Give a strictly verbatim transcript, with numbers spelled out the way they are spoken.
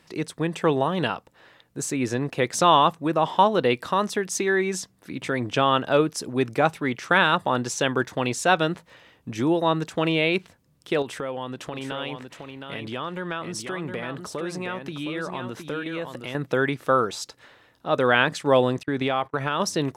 its winter lineup. The season kicks off with a holiday concert series featuring John Oates with Guthrie Trapp on December twenty-seventh, Jewel on the twenty-eighth, Kiltro on the twenty-ninth, on the twenty-ninth and Yonder Mountain and String Yonder Band Mountain closing out the year on the thirtieth and thirty-first. Other acts rolling through the Opera House include